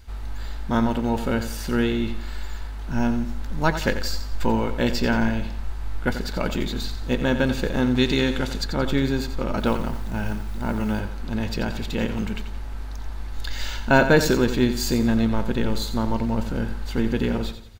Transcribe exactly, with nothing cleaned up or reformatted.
my Modern Warfare three um, lag fix for A T I graphics card users. It may benefit NVIDIA graphics card users, but I don't know. Um, I run a, an A T I fifty-eight hundred. Uh, basically, if you've seen any of my videos, my Modern Warfare three videos,